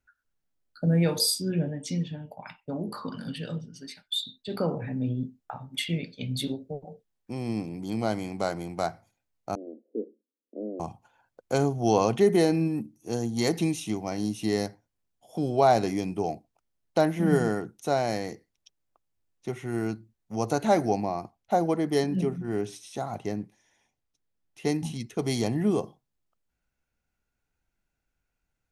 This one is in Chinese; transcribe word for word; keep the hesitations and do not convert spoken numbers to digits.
可能有私人的健身馆，有可能是二十四小时，这个我还没啊、去研究过。嗯，明白明白明白。嗯，是，嗯。呃，我这边呃也挺喜欢一些户外的运动，但嗯是在就是我在泰国嘛，泰国这边就嗯，是夏天天哦，气特别炎热，